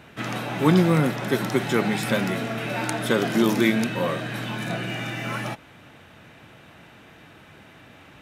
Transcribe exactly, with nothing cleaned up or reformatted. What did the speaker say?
When are you going to take a picture of me standing inside a building or